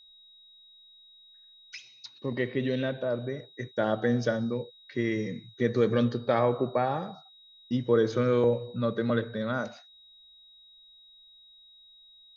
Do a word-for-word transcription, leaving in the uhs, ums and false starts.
Porque es que yo en la tarde estaba pensando que, que tú de pronto estabas ocupada y por eso no te molesté más.